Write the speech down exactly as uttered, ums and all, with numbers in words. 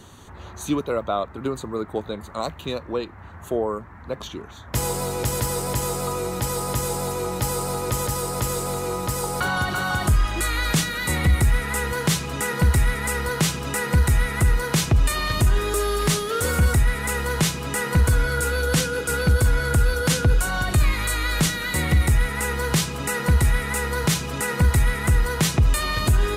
see what they're about. They're doing some really cool things, and I can't wait for next year's.